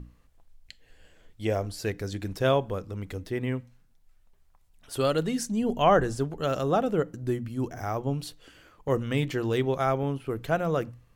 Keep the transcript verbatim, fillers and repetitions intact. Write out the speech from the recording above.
Yeah, I'm sick, as you can tell, but let me continue. So out of these new artists, a lot of their debut albums or major label albums were kind of like